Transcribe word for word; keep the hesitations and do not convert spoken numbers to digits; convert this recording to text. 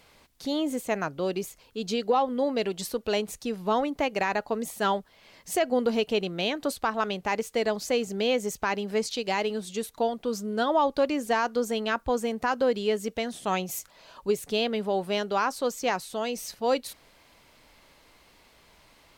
quinze senadores e de igual número de suplentes que vão integrar a comissão. Segundo o requerimento, os parlamentares terão seis meses para investigarem os descontos não autorizados em aposentadorias e pensões. O esquema envolvendo associações foi discutido.